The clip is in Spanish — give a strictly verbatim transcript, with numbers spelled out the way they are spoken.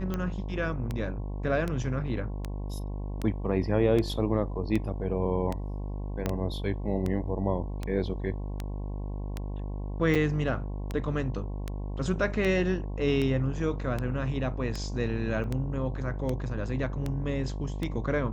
haciendo una gira mundial, que la anunció una gira. Uy, por ahí se había visto alguna cosita, pero pero no estoy como muy informado. ¿Qué es o qué? Pues mira, te comento. Resulta que él eh, anunció que va a hacer una gira pues del álbum nuevo que sacó, que salió hace ya como un mes justico, creo.